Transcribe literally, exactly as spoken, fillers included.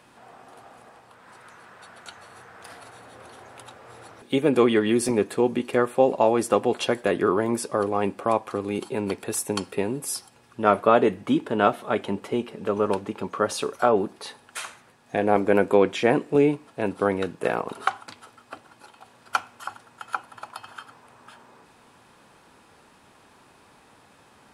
Even though you're using the tool, be careful. Always double check that your rings are lined properly in the piston pins. Now I've got it deep enough I can take the little decompressor out, and I'm going to go gently and bring it down.